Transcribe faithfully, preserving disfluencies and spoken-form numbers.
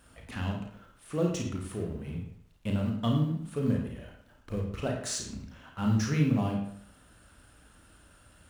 account floated before me in an unfamiliar, perplexing and dreamlike